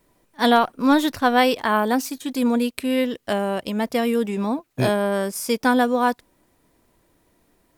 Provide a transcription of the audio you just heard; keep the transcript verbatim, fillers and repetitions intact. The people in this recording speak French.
Alors, moi, je travaille à l'Institut des molécules euh, et matériaux du Mans. Ouais. Euh, c'est un laboratoire